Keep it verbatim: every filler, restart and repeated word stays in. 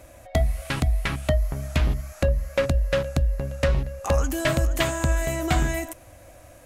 All the time I